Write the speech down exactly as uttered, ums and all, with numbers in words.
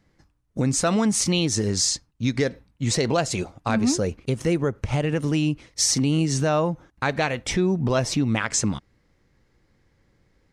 When someone sneezes, you get you say bless you, obviously. Mm-hmm. If they repetitively sneeze, though, I've got a two bless you maximum.